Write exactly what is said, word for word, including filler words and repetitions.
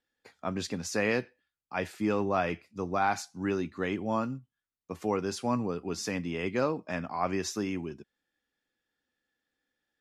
I'm just going to say it. I feel like the last really great one before this one was, was San Diego. And obviously with